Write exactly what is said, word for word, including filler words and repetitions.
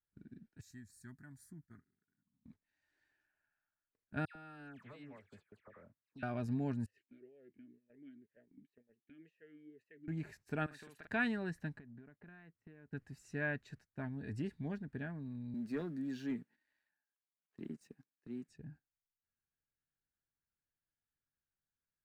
Точнее, все прям супер. А, возможность вторая. Да, возможность вторая, прям нормально, прям все может. Там еще и во всех других странах все устаканилось, там какая-то бюрократия, вот это вся, что-то там. Здесь можно прям делать движи. Третья, третья.